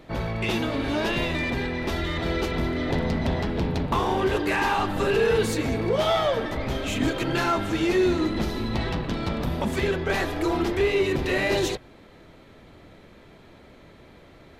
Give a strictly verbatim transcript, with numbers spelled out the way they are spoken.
In a hand. Oh, look out for Lucy. Whoa, she's looking out for you. I feel a breath gonna be a day.